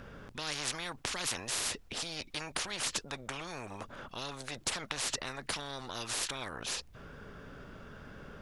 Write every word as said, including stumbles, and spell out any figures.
By his mere presence, he increased the gloom of the tempest and the calm of stars.